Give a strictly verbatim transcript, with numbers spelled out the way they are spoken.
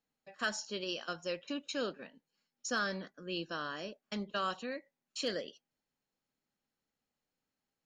custody of their two children, son Levi and daughter Chili.